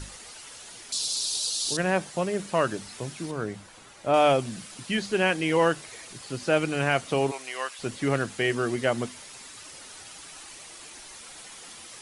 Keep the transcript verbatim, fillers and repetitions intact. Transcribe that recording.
We're going to have plenty of targets. Don't you worry. Uh, Houston at New York. It's a seven and a half total. New York's a two hundred favorite. We got Mc